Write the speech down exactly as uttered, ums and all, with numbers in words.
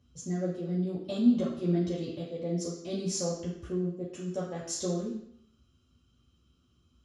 It's never given you any documentary evidence of any sort to prove the truth of that story.